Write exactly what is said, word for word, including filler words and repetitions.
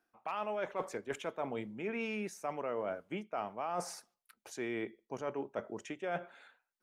Pánové, chlapci a děvčata, moji milí samurajové, vítám vás při pořadu Tak určitě.